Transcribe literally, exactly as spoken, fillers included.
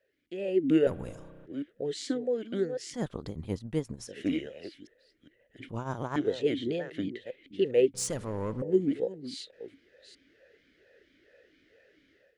Yea, Burwell was somewhat unsettled in his business affairs. While I was his nephew, he made several removals.